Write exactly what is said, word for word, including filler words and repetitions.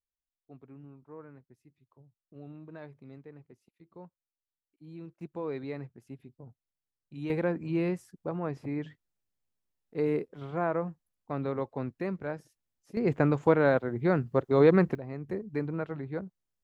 cumplir un rol en específico, un- una vestimenta en específico y un tipo de vida en específico. Y es, gra- y es, vamos a decir, eh, raro cuando lo contemplas, sí, estando fuera de la religión, porque obviamente la gente dentro de una religión